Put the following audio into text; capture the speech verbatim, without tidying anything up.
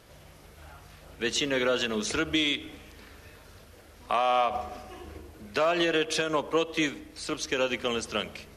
većine građana u Srbiji, a dalje rečeno protiv Srpske radikalne stranke.